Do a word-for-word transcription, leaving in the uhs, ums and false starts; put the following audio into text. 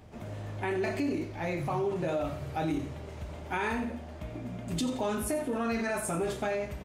and luckily I found Ali, and जो concept उन्होंने मेरा समझ पाए